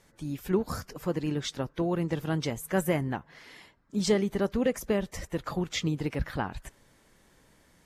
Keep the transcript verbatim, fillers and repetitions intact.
Die Flucht von der Illustratorin der Francesca Senna. Ist ein Literaturexperte, der Kurt Schneider, erklärt.